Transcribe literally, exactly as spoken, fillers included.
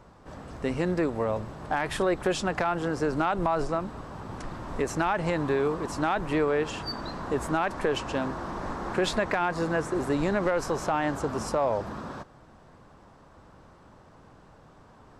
the Hindu world. Actually, Krishna consciousness is not Muslim, it's not Hindu, it's not Jewish, it's not Christian. Krishna consciousness is the universal science of the soul.